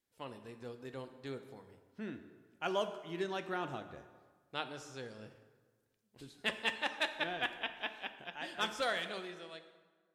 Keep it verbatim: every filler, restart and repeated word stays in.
funny. They don't, they don't do it for me. Hmm. I love, you didn't like Groundhog Day? Not necessarily. Just, yeah. I, I'm sorry, I know these are like...